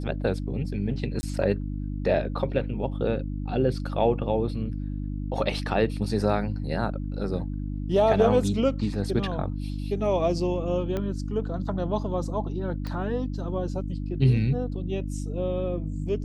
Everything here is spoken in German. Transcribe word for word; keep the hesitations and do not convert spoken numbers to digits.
Das Wetter ist bei uns in München ist seit der kompletten Woche alles grau draußen. Auch echt kalt, muss ich sagen. Ja, also Ja, keine wir haben Ahnung, jetzt wie Glück, dieser Switch genau. kam. Genau, also äh, wir haben jetzt Glück. Anfang der Woche war es auch eher kalt, aber es hat nicht Mhm. geregnet und jetzt äh, wird